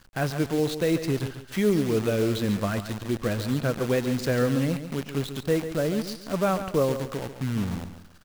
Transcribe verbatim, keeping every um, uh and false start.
As before stated, few were those invited to be present at the wedding ceremony, which was to take place about twelve o'clock noon.